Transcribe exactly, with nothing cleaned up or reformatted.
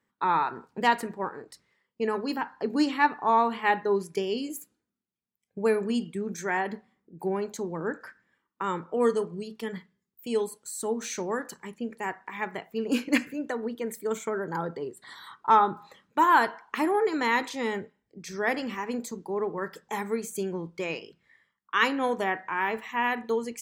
Um, that's important. You know, we've we have all had those days where we do dread going to work, um, or the weekend feels so short. I think that I have that feeling. I think the weekends feel shorter nowadays. Um, but I don't imagine dreading having to go to work every single day. I know that I've had those experiences